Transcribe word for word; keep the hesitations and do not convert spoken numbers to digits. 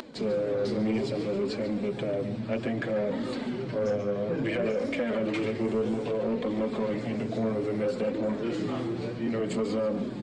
Uh, the minutes under the ten, but um, I think uh, uh, we had a Kev had a really good uh, open look in the corner of the net. That one, you know, it was. Um,